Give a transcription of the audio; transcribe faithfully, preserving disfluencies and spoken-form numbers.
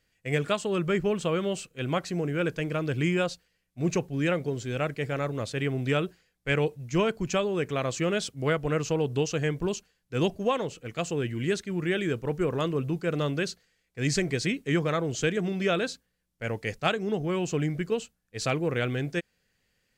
En el caso del béisbol, sabemos el máximo nivel está en Grandes Ligas. Muchos pudieran considerar que es ganar una serie mundial, pero yo he escuchado declaraciones, voy a poner solo dos ejemplos, de dos cubanos, el caso de Yulieski Gurriel y de propio Orlando El Duque Hernández, que dicen que sí, ellos ganaron series mundiales, pero que estar en unos Juegos Olímpicos es algo realmente